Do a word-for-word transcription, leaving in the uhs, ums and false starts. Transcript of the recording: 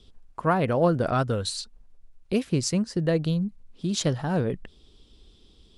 cried all the others. "If he sings it again, he shall have it."